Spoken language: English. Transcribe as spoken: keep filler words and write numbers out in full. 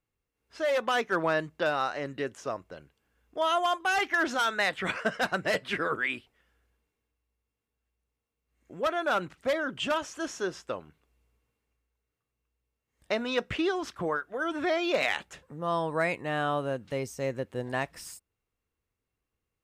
Say a biker went uh, and did something. Well, I want bikers on that on that jury. What an unfair justice system. And the appeals court, where are they at? Well, right now that they say that the next